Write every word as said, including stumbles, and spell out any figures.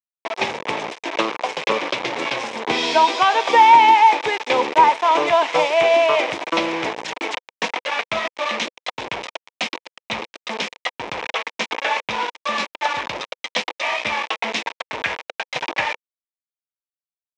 Don't go to bed with no price on your head.